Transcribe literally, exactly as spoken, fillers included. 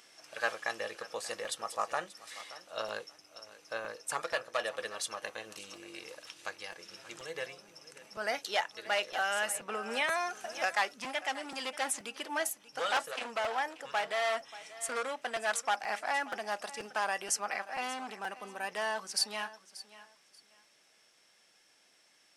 rekan-rekan dari Kepolisian Daerah Sumatera Selatan uh, uh, sampaikan kepada pendengar Smart F M di pagi hari ini. Dimulai dari Boleh? Ya, baik. Uh, sebelumnya, uh, izinkan kami menyelipkan sedikit, Mas, tetap himbauan kepada seluruh pendengar Smart F M, pendengar tercinta Radio Smart F M, dimanapun berada, khususnya